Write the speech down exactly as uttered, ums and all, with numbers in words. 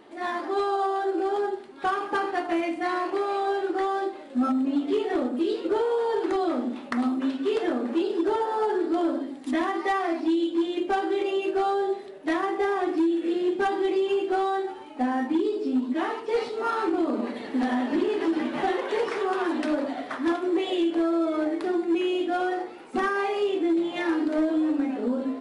गोल गोल, पापा का पैसा गोल गोल, मम्मी की रोटी गोल गोल, मम्मी की रोटी गोल गोल, दादाजी की पगड़ी गोल, दादाजी की पगड़ी गोल, दादी जी का चश्मा गोल, दादी जी का चश्मा गोल, हम भी गोल तुम भी गोल, सारी दुनिया गोल मटोल।